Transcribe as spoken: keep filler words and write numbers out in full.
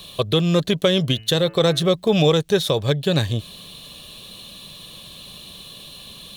ପଦୋନ୍ନତି ପାଇଁ ବିଚାର କରାଯିବାକୁ ମୋର ଏତେ ସୌଭାଗ୍ୟ ନାହିଁ।